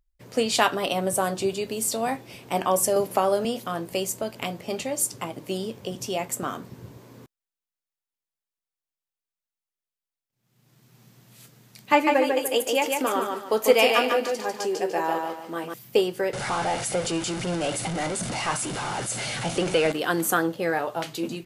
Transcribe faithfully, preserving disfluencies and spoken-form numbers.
Please shop my Amazon Jujubee store and also follow me on Facebook and Pinterest at The A T X Mom. Hi everybody, Hi everybody, it's A T X, A T X Mom. Mom. Well, today, well, today I'm going to talk to you about my favorite products that Jujubee makes, and that is Passy Pods. I think they are the unsung hero of Jujubee.